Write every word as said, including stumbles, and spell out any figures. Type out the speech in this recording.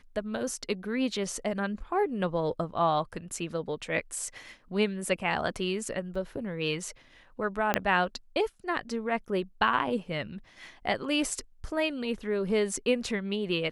the most egregious and unpardonable of all conceivable tricks, whimsicalities, and buffooneries, were brought about, if not directly by him, at least plainly through his intermediate